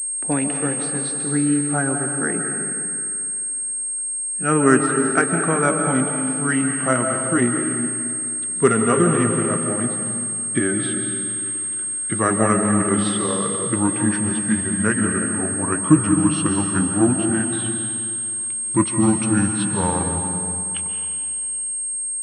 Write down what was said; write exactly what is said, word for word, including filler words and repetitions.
point for instance three pi over three. In other words, I can call that point three pi over three, but another name for that point is, if I want to view this, uh, the rotation as being a negative angle, what I could do is say, okay, rotate, let's rotate um,